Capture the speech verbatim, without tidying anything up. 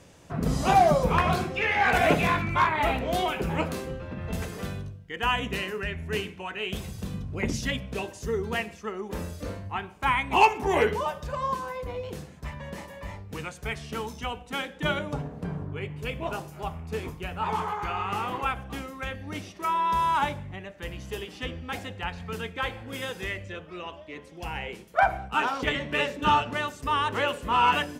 Oh! Oh, get out of here, you man! G'day there, everybody. We're sheepdogs through and through. I'm Fang. I'm Brute. I'm Tiny. With a special job to do. We keep the flock together. Go after every stray. And if any silly sheep makes a dash for the gate, we are there to block its way. A sheep is not real smart, real smart, but